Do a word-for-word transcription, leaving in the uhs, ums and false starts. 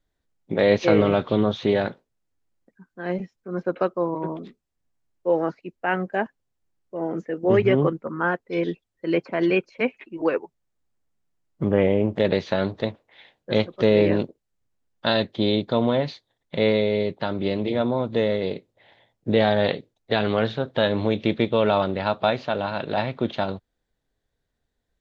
Esa no la Que conocía. ajá, es una sopa con, con ají panca, con cebolla, Ujú. con tomate, el- se le echa leche y huevo. Ve, interesante. La sopa se llama. Este, aquí, ¿cómo es? Eh, también, digamos, de, de, a- de almuerzo, está- es muy típico la bandeja paisa, ¿la, la has escuchado?